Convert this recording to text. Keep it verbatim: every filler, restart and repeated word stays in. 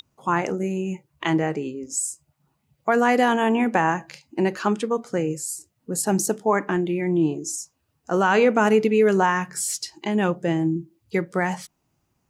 quietly and at ease. Or lie down on your back in a comfortable place with some support under your knees. Allow your body to be relaxed and open, your breath